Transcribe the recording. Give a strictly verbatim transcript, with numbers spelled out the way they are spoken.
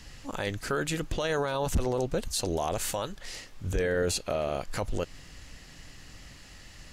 I encourage you to play around with it a little bit. It's a lot of fun. There's a couple of